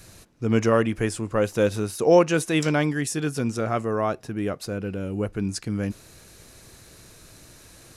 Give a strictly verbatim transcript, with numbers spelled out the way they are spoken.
the majority peaceful protesters, or just even angry citizens that have a right to be upset at a weapons convention.